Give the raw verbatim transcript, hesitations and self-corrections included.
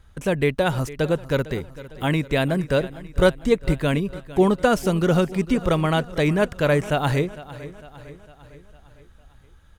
चा डेटा हस्तगत करते आणि त्यानंतर प्रत्येक ठिकाणी कोणता संग्रह किती प्रमाणात तैनात करायचा आहे